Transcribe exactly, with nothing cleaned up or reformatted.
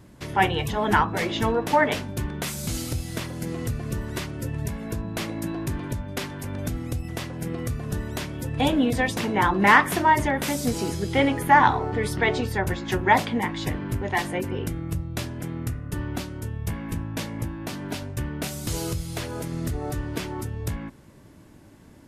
financial and operational reporting. End users can now maximize their efficiencies within Excel through Spreadsheet Server's direct connection with S A P.